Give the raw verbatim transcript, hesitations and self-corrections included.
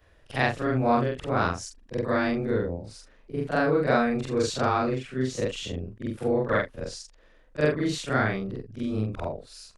Catherine wanted to ask the Graham girls if they were going to a stylish reception before breakfast, but restrained the impulse.